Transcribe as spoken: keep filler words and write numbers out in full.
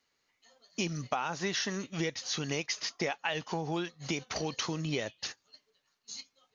Im Basischen wird zunächst der Alkohol deprotoniert.